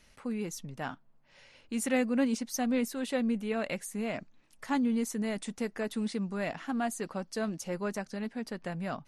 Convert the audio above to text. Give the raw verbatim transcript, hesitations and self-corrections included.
포위했습니다. 이스라엘군은 이십삼 일 소셜미디어 X에 칸 유니스 내 주택가 중심부에 하마스 거점 제거 작전을 펼쳤다며